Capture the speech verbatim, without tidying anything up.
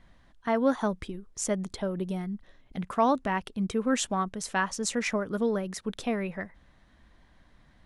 "I will help you," said the toad again, and crawled back into her swamp as fast as her short little legs would carry her.